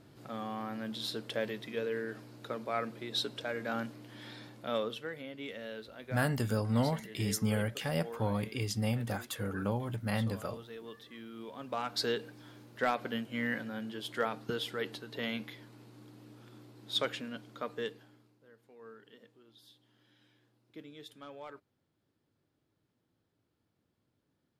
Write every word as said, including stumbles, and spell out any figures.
uh, and then just zip tied it together, cut a bottom piece, zip tied it on. Uh, it was very handy as I got Mandeville North is near Kaiapoi is named after Lord Mandeville. So I was able to unbox it, drop it in here, and then just drop this right to the tank, suction cup it. Therefore, it was getting used to my water.